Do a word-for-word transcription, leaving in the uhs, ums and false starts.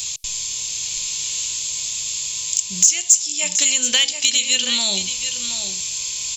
Детский я календарь перевернул.